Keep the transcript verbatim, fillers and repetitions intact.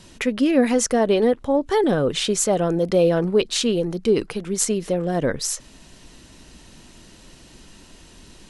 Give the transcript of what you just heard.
"Tregear has got in at Polpenno," she said on the day on which she and the Duke had received their letters.